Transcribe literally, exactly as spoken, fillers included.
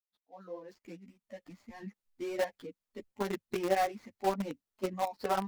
colores, que grita, que se altera, que te puede pegar y se pone, que no se va